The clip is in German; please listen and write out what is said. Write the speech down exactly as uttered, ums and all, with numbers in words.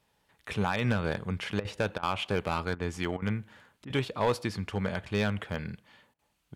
Kleinere und schlechter darstellbare Läsionen, die durchaus die Symptome erklären können,